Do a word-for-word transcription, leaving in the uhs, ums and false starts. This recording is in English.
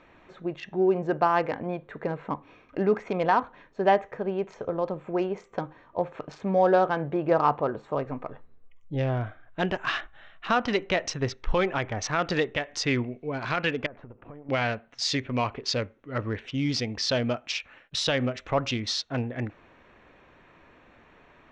which go in the bag need to kind of look similar. So that creates a lot of waste of smaller and bigger apples, for example. Yeah. And how did it get to this point, I guess? How did it get to how did it get to the point where supermarkets are, are refusing so much so much produce and, and